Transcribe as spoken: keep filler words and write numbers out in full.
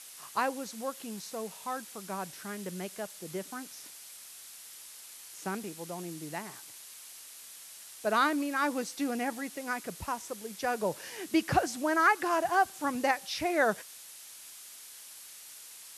I was working so hard for God trying to make up the difference. Some people don't even do that. But I mean, I was doing everything I could possibly juggle. Because when I got up from that chair,